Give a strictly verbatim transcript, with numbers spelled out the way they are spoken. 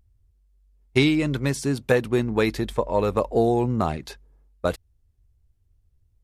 He and Missus Bedwin waited for Oliver all night, but